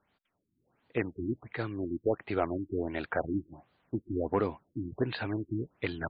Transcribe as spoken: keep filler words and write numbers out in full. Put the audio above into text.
En política militó activamente en el carlismo y colaboró intensamente en la